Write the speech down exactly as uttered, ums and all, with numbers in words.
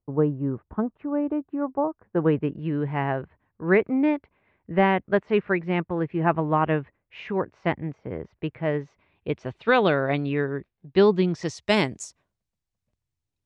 the way you've punctuated your book, the way that you have written it, that, let's say, for example, if you have a lot of short sentences because it's a thriller and you're building suspense,